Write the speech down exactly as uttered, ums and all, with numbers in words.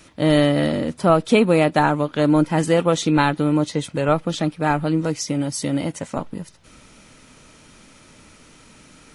تا کی باید در واقع منتظر باشیم مردم ما چشم به راه باشن که به هر حال این واکسیناسیون اتفاق بیفته؟